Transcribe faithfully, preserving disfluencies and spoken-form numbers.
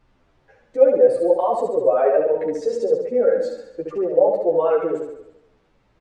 Doing this will also provide a more consistent appearance between multiple monitors